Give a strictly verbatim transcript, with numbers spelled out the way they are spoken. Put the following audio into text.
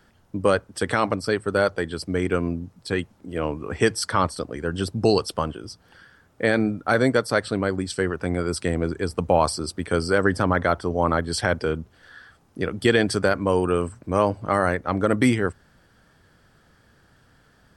But to compensate for that, they just made them take, you know, hits constantly. They're just bullet sponges. And I think that's actually my least favorite thing of this game is, is the bosses, because every time I got to one, I just had to, you know, get into that mode of, well, all right, I'm going to be here.